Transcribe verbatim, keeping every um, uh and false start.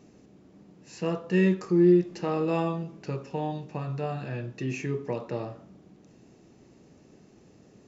Satay Kuih Talam Tepong Pandan and Tissue Prata